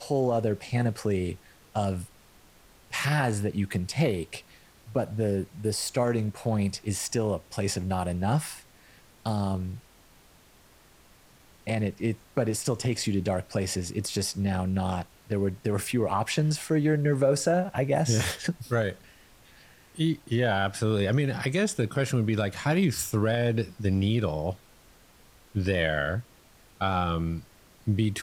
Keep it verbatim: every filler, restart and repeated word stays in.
whole other panoply of paths that you can take, but the the starting point is still a place of not enough. Um, and it, it but it still takes you to dark places. It's just now not, there were there were fewer options for your nervosa, I guess. Yeah, right. Yeah, absolutely. I mean, I guess the question would be like, how do you thread the needle there um, between